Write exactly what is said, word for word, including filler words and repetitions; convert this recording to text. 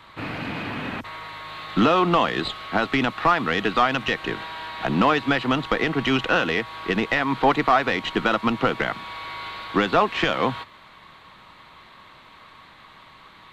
Low noise has been a primary design objective, and noise measurements were introduced early in the M forty-five H development program. Results show